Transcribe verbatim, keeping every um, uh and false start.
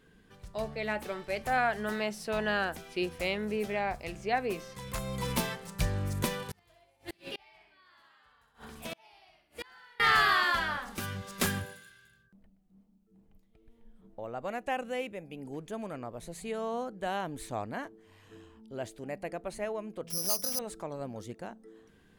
O que la trompeta només sona si fem vibrar els llavis. Hola, bona tarda i benvinguts a una nova sessió de Em Sona, l'estoneta que passeu amb tots nosaltres a l'Escola de Música.